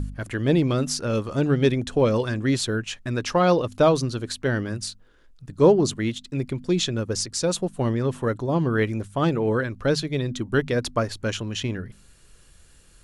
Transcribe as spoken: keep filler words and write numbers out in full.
After many months of unremitting toil and research and the trial of thousands of experiments, the goal was reached in the completion of a successful formula for agglomerating the fine ore and pressing it into briquettes by special machinery.